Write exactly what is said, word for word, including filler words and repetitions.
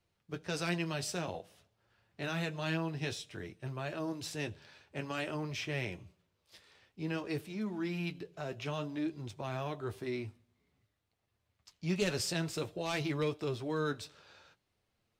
because I knew myself. And I had my own history and my own sin and my own shame. You know, if you read uh, John Newton's biography, you get a sense of why he wrote those words.